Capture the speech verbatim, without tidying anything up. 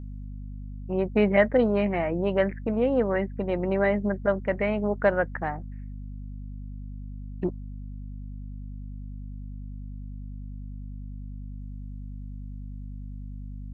ये चीज है तो ये है, ये गर्ल्स के लिए, ये बॉयज के लिए, मिनिमाइज मतलब कहते हैं वो कर रखा है।